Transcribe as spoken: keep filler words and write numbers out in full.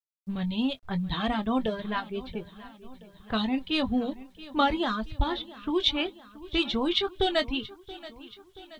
મને અંધારાનો ડર લાગે છે, કારણ કે હું મારી આસપાસ શું છે તે જોઈ શકતો નથી.